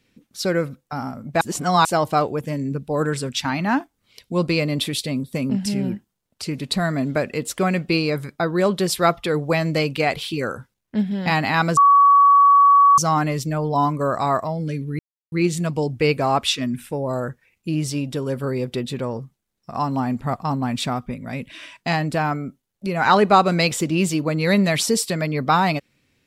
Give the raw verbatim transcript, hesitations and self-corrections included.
sort of uh, balance itself out within the borders of China will be an interesting thing mm-hmm. to to determine. But it's going to be a, a real disruptor when they get here. Mm-hmm. And Amazon is no longer our only re- reasonable big option for easy delivery of digital online pro- online shopping, right? And, um, you know, Alibaba makes it easy when you're in their system and you're buying it.